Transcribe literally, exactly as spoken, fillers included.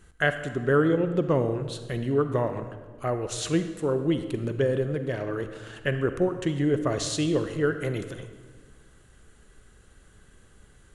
After the burial of the bones, and you are gone, I will sleep for a week in the bed in the gallery, and report to you if I see or hear anything.